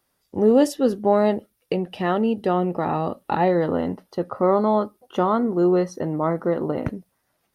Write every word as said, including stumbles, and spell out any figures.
Lewis was born in County Donegal, Ireland to Colonel John Lewis and Margaret Lynn.